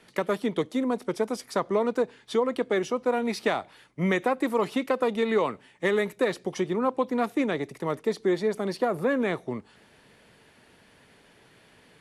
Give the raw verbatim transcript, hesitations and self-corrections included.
Καταρχήν, το κίνημα της πετσέτας εξαπλώνεται σε όλο και περισσότερα νησιά. Μετά τη βροχή καταγγελιών, ελεγκτές που ξεκινούν από την Αθήνα, γιατί οι κτηματικές υπηρεσίες στα νησιά δεν έχουν